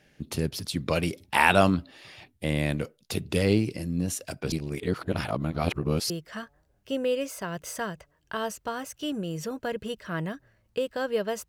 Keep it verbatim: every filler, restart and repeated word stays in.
Tips. It's your buddy Adam, and today in this episode, देखा कि मेरे साथ साथ आसपास की मेजों पर भी खाना एक अव्यवस्था